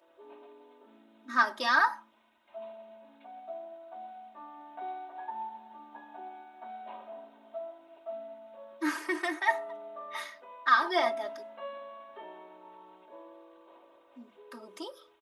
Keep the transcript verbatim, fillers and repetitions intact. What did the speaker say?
हाँ क्या? आ गया था तू। तू थी?